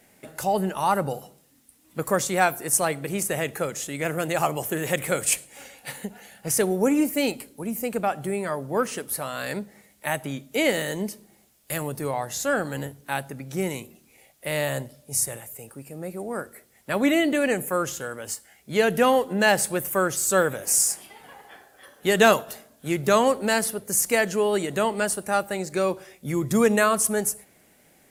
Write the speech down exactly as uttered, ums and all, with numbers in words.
called an audible. Of course, you have, it's like, but he's the head coach, so you got to run the audible through the head coach. I said, well, what do you think? What do you think about doing our worship time at the end, and we'll do our sermon at the beginning? And he said, I think we can make it work. Now, we didn't do it in first service. You don't mess with first service. You don't. You don't mess with the schedule. You don't mess with how things go. You do announcements.